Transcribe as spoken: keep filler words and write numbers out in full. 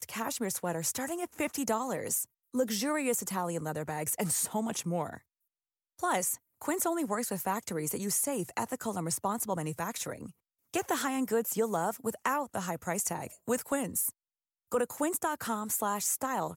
cashmere sweater starting at fifty dollars. Luxurious Italian leather bags, and so much more. Plus, Quince only works with factories that use safe, ethical, and responsible manufacturing. Get the high-end goods you'll love without the high price tag with Quince. Go to quince.com slash style